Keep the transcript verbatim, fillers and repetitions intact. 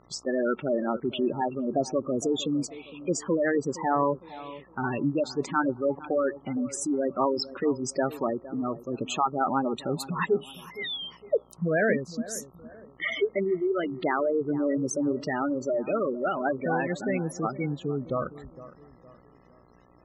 that are playing R P G. It has one of the best localizations. It's hilarious as hell. Uh, you get to the town of Rogueport and you see like all this crazy stuff, like you know, like a chalk outline of a toast body. Hilarious. And you do like galleys when they're in the center of the town. It's like, oh well, I've got. You're saying this game's really dark.